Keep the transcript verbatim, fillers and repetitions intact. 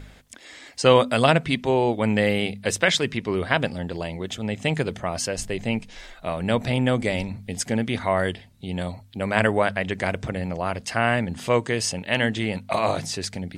So a lot of people, when they, especially people who haven't learned a language, when they think of the process, they think, oh, no pain, no gain. It's going to be hard. You know, no matter what, I got to put in a lot of time and focus and energy, and oh, it's just going to be